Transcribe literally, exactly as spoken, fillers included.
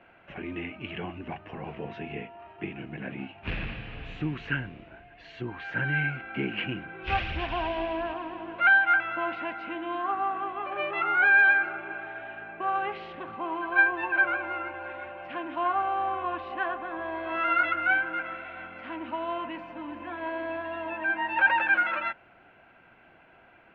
آفرین ایران و پرآوازه بین المللی سوسن سوسن دیهیم باشد چنان با عشق خود تنها شوم تنها بسوزم